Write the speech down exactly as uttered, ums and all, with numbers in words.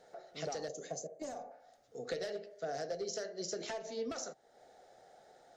حتى لا تحاسب بها. وكذلك فهذا ليس ليس الحال في مصر.